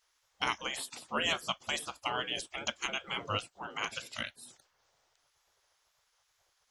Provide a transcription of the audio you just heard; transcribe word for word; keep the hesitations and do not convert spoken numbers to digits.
At least three of the police authority's independent members were magistrates.